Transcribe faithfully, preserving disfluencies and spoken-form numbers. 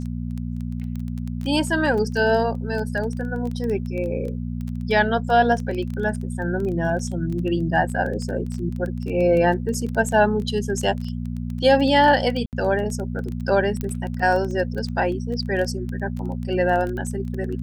Sí, eso me gustó, me está gustando mucho de que ya no todas las películas que están nominadas son gringas, ¿sabes? O sí, porque antes sí pasaba mucho eso, o sea, sí había editores o productores destacados de otros países, pero siempre era como que le daban más el crédito